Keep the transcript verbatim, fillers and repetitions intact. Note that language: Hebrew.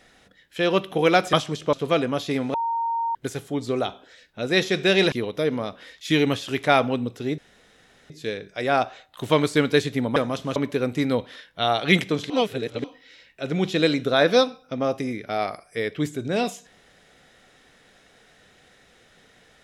אפשר לראות קורלציה משהו משפט טובה למה שהיא אמרה בספרות זולה. אז יש את דרעי להכיר אותה עם השיר עם השריקה המאוד מטריד, שהיה תקופה מסוימת אשת עם ממש משהו מטרנטינו, הרינגטון שלי נופלת. הדמות של אלי דרייבר, אמרתי, ה-Twisted Nurse,